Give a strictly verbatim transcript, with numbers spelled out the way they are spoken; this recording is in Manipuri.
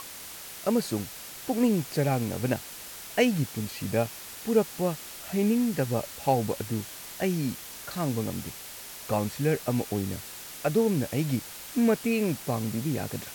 ꯑꯃꯁꯨꯡ ꯄꯨꯛꯅꯤꯡ ꯆꯔꯥꯡꯅꯕꯅ ꯑꯩꯒꯤ ꯄꯨꯟꯁꯤꯗ ꯄꯨꯔꯛꯄ ꯍꯩꯅꯤꯡꯗꯕ ꯐꯥꯎꯕ ꯑꯗꯨ ꯑꯩ ꯈꯥꯡꯕ ꯉꯝꯗꯦ꯫ ꯀꯥꯎꯟꯁꯦꯂꯔ ꯑꯃ ꯑꯣꯏꯅ ꯑꯗꯣꯝꯅ ꯑꯩꯒꯤ ꯃꯇꯦꯡ ꯄꯥꯡꯕꯤꯕ ꯌꯥꯒꯗ꯭ꯔꯥ?